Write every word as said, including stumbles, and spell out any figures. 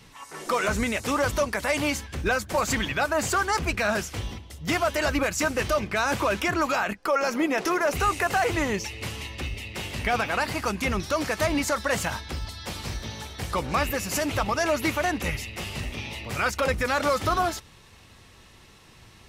Con las miniaturas Tonka Tinies, las posibilidades son épicas. Llévate la diversión de Tonka a cualquier lugar con las miniaturas Tonka Tinies. Cada garaje contiene un Tonka Tiny sorpresa, con más de sesenta modelos diferentes. ¿Podrás coleccionarlos todos?